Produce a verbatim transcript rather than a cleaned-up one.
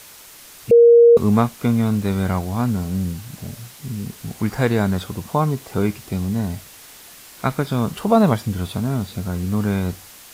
음악경연대회라고 하는 뭐, 울타리 안에 저도 포함이 되어 있기 때문에 아까 저 초반에 말씀드렸잖아요. 제가 이 노래